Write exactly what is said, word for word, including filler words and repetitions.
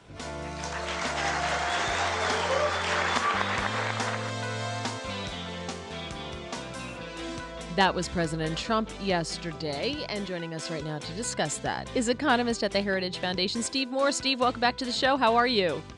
That was President Trump yesterday, and joining us right now to discuss that is economist at the Heritage Foundation, Steve Moore. Steve, welcome back to the show. How are you?